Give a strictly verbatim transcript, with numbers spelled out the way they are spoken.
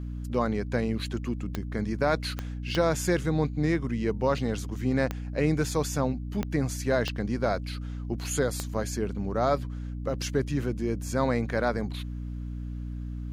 Macedónia têm o estatuto de candidatos, já a Sérvia, Montenegro e a Bósnia-Herzegovina ainda só são potenciais candidatos. O processo vai ser demorado, a perspectiva de adesão é encarada em